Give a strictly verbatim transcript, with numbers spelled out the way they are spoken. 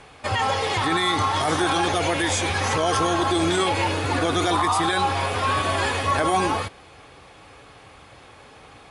যিনি ভারতীয় জনতা পার্টির সহসভাপতি উনিও গতকালকে ছিলেন এবং